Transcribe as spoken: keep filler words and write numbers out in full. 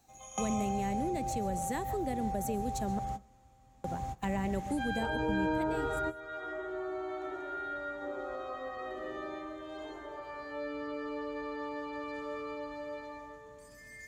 Wannan ya nuna cewa zafin garin ba zai wuce ba. A ranaku guda uku ne kadai.